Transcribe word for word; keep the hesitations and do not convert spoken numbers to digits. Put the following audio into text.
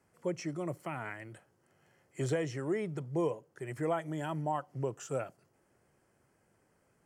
what you're going to find is as you read the book, and if you're like me, I mark books up.